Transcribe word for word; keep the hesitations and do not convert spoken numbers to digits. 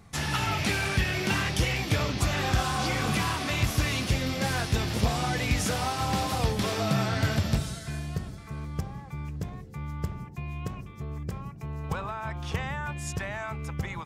Well, I can't stand to be with